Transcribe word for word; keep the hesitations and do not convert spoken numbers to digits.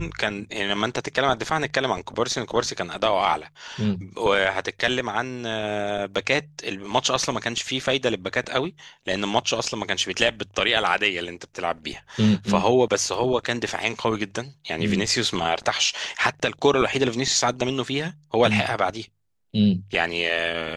كان يعني لما انت تتكلم عن الدفاع هنتكلم عن كوبارسي، ان كوبارسي كان اداؤه اعلى. امم. وهتتكلم عن آه، باكات، الماتش اصلا ما كانش فيه فايده للباكات قوي، لان الماتش اصلا ما كانش بيتلعب بالطريقه العاديه اللي انت بتلعب بيها. امم. فهو بس هو كان دفاعيا قوي جدا، يعني امم. فينيسيوس ما ارتاحش، حتى الكره الوحيده اللي فينيسيوس عدى منه فيها هو امم. لحقها بعديها. امم. يعني آه،